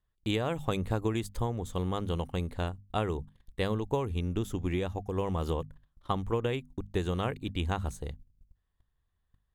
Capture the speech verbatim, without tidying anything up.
ইয়াৰ সংখ্যাগৰিষ্ঠ মুছলমান জনসংখ্যা আৰু তেওঁলোকৰ হিন্দু চুবুৰীয়াসকলৰ মাজত সাম্প্ৰদায়িক উত্তেজনাৰ ইতিহাস আছে।